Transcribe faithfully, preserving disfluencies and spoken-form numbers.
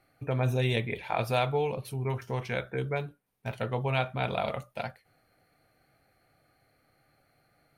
A mezei egér házából a szúrós torzserdőben, mert a gabonát már learatták.